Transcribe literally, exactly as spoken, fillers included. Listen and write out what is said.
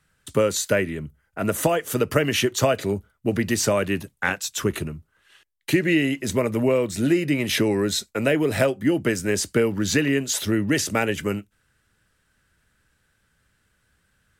Spurs Stadium, and the fight for the Premiership title will be decided at Twickenham. Q B E is one of the world's leading insurers, and they will help your business build resilience through risk management